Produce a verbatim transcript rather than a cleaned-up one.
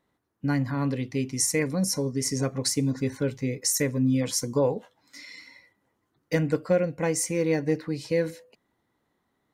nine hundred eighty-seven, so this is approximately thirty-seven years ago. And the current price area that we have